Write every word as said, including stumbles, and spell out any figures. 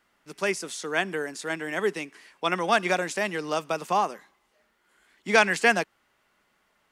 the place of surrender and surrendering everything, well, number one, you got to understand you're loved by the Father. You got to understand that